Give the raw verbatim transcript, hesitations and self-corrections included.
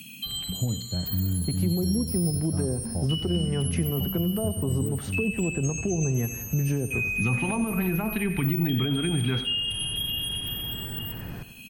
який в майбутньому буде з дотриманням чинного законодавства забезпечувати наповнення бюджету. За словами організаторів, подібний брейн-ринг для